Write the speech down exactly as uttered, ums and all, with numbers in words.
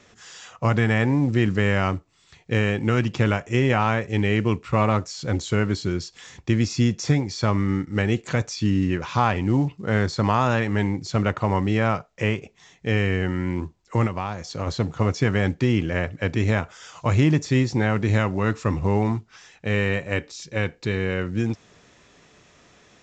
Og den anden vil være øh, noget, de kalder A I-enabled products and services. Det vil sige ting, som man ikke rigtig har endnu øh, så meget af, men som der kommer mere af øh, undervejs, og som kommer til at være en del af, af det her. Og hele tesen er jo det her work from home, øh, at, at øh, viden